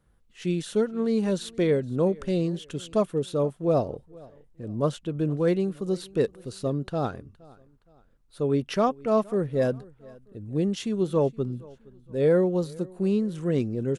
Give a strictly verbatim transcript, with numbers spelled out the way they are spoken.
She certainly has spared no pains to stuff herself well, and must have been waiting for the spit for some time. So he chopped off her head, and when she was opened, there was the Queen's ring in her